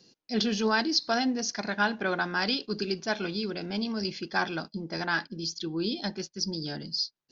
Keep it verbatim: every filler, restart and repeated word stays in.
Els usuaris poden descarregar el programari, utilitzar-lo lliurement i modificar-lo, integrar i distribuir aquestes millores.